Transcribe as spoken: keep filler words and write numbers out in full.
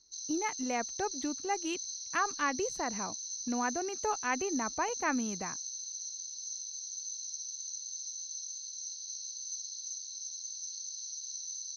ᱤᱧᱟᱹᱜ ᱞᱮᱯᱴᱚᱯ ᱡᱩᱛ ᱞᱟᱹᱜᱤᱫ ᱟᱢ ᱟᱹᱰᱤ ᱥᱟᱨᱦᱟᱣ ᱾ ᱱᱚᱶᱟ ᱫᱚ ᱱᱤᱛᱚᱜ ᱟᱹᱰᱤ ᱱᱟᱯᱟᱭᱮ ᱠᱟᱹᱢᱤ ᱮᱫᱟ ᱾